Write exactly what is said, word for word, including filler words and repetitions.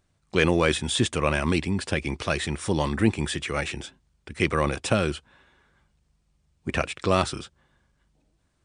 Glenn always insisted on our meetings taking place in full-on drinking situations, to keep her on her toes. We touched glasses.